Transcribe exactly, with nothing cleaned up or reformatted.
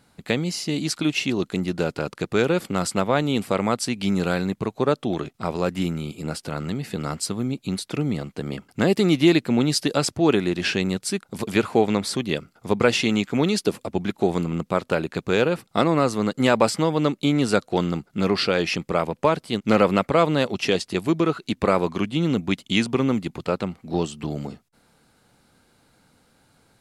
Комиссия исключила кандидата от ка пэ эр эф на основании информации Генеральной прокуратуры о владении иностранными финансовыми инструментами. На этой неделе коммунисты оспорили решение ЦИК в Верховном суде. В обращении коммунистов, опубликованном на портале ка пэ эр эф, оно названо необоснованным и незаконным, нарушающим право партии на равноправное участие в выборах и право Грудинина быть избранным депутатом Госдумы.